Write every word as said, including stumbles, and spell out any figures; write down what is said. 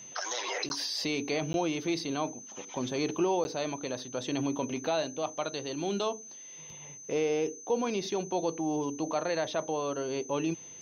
Sí, que es muy difícil, ¿no? Conseguir clubes, sabemos que la situación es muy complicada en todas partes del mundo. Eh, ¿Cómo inició un poco tu, tu carrera ya por eh, Olimpia?